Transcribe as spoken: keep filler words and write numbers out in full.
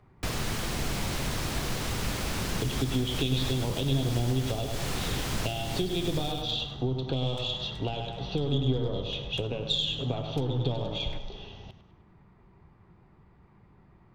But you could use Kingston or any other memory type. And two gigabytes would cost like thirty euros, so that's about forty dollars.